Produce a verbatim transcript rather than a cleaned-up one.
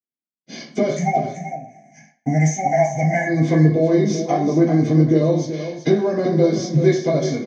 First of all, we're going to sort out the men from the boys and the women from the girls. Who remembers this person?